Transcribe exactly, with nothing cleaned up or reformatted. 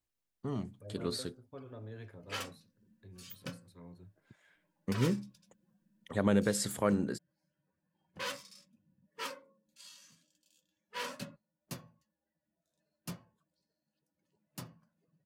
Hm, Bei okay, meinem lustig. besten Freund in Amerika, da gab es indisches Essen zu Hause. Mhm. Ja, meine beste Freundin ist.